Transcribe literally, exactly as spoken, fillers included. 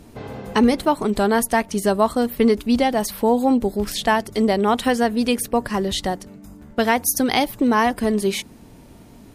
Am Mittwoch und Donnerstag dieser Woche findet wieder das Forum Berufsstart in der Nordhäuser Wiedixburg-Halle statt. Bereits zum elften Mal können sich